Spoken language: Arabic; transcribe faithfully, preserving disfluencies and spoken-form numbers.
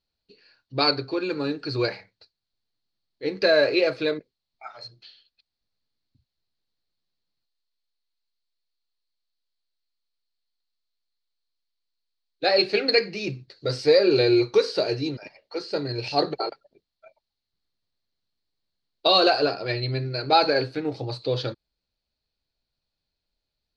بعد كل ما ينقذ واحد. انت ايه افلام حسن؟ لا الفيلم ده جديد، بس هي ال- القصه قديمه، يعني قصه من الحرب العالميه. اه لا لا، يعني من بعد ألفين وخمستاشر.